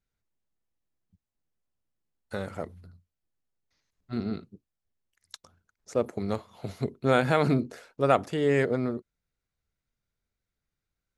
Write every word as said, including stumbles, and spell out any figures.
อ่าครับอืมอืมสำหรับผมเนาะถ้ามันระดับที่มัน